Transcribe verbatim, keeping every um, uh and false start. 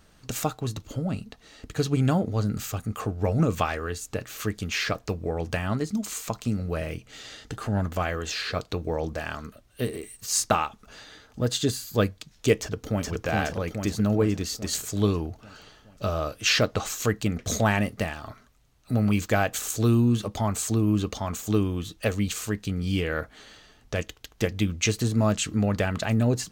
The fuck was the point? Because we know it wasn't the fucking coronavirus that freaking shut the world down. There's no fucking way the coronavirus shut the world down. Stop. Let's just like get to the point to with the that. Point, like, the there's no way this this flu uh, shut the freaking planet down when we've got flus upon flus upon flus every freaking year that that do just as much more damage. I know it's